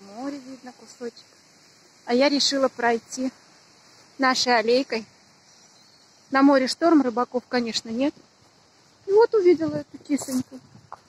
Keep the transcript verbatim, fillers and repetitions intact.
Море видно кусочек. А я решила пройти нашей аллейкой. На море шторм, рыбаков, конечно, нет. И вот увидела эту кисоньку.